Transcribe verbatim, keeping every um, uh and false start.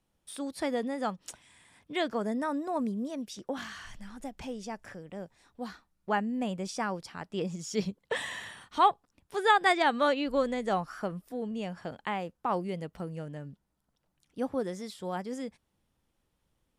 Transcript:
酥脆的那种热狗的那种糯米面皮，哇，然后再配一下可乐，哇，完美的下午茶点心。好，不知道大家有没有遇过那种很负面、很爱抱怨的朋友呢？又或者是说啊，就是